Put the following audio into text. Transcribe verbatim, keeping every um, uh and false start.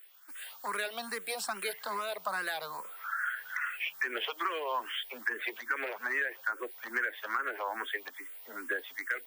¿O realmente piensan que esto va a dar para largo? Nosotros intensificamos las medidas estas dos primeras semanas, las vamos a intensificar